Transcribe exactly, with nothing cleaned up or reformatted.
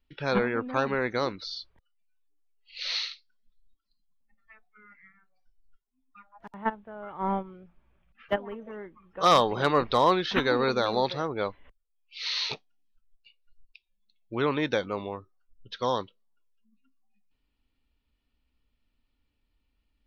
D-pad are your primary guns. I have the um that laser gun. Oh, Hammer of Dawn? You should have got rid of that a long time ago. We don't need that no more. It's gone.